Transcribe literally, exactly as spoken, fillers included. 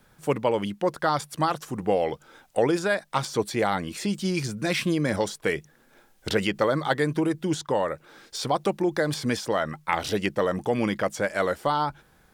Fotbalový podcast Smart Football o lize a sociálních sítích s dnešními hosty. Ředitelem agentury TwoScore, Svatoplukem Smyslem a ředitelem komunikace L F A